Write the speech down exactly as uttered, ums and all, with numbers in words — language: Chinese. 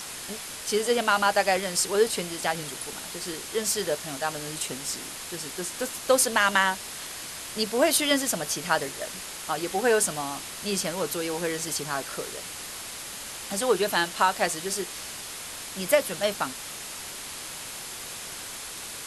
其实这些妈妈大概认识，我是全职家庭主妇嘛，就是认识的朋友大部分都是全职，就是都是都都是妈妈。你不会去认识什么其他的人，啊，也不会有什么。你以前如果做业务会认识其他的客人，可是我觉得反正 podcast 就是你在准备访。